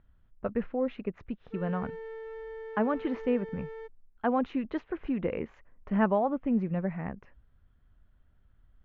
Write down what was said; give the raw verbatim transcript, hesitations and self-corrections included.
But before she could speak, he went on. I want you to stay with me. I want you, just for a few days, to have all the things you've never had.